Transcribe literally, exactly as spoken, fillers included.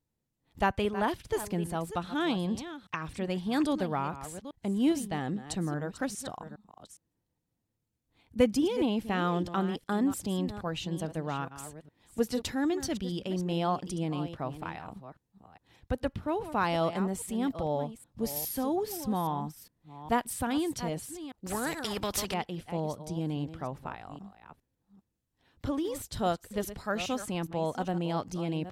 that they left the skin cells behind after they handled the rocks and used them to murder Crystal. The D N A found on the unstained portions of the rocks was determined to be a male D N A profile. But the profile in the sample was so small that scientists weren't able to get a full D N A profile. Police took this partial sample of a male D N A